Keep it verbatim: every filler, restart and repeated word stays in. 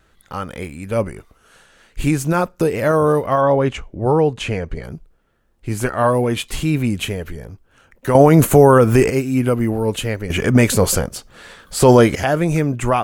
on A E W. He's not the R O H World Champion. He's the R O H T V Champion. Going for the A E W World Championship, it makes no sense. So, like, having him drop